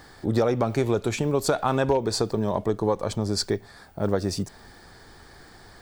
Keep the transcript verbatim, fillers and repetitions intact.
udělají banky v letošním roce, anebo by se to mělo aplikovat až na zisky dva tisíce.